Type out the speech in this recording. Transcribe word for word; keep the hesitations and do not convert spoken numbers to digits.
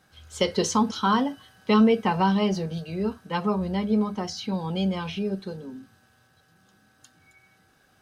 Cette centrale permet à Varèse-Ligure d'avoir une alimentation en énergie autonome.